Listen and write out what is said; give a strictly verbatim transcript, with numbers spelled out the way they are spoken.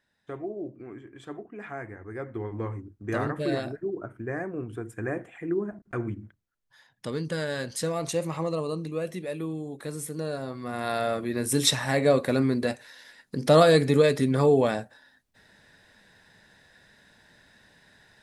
شابوه. شابوه كل حاجة بجد والله، طب انت بيعرفوا يعملوا أفلام ومسلسلات حلوة قوي. طب انت انت شايف انت شايف محمد رمضان دلوقتي بقاله كذا سنة ما بينزلش حاجة وكلام من ده. انت رأيك دلوقتي ان هو